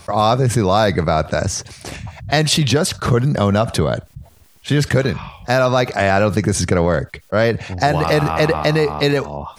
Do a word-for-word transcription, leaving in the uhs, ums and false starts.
obviously lying about this. And she just couldn't own up to it. She just couldn't. And I'm like, I, I don't think this is going to work. Right. And, wow. and, and, and, it, and it,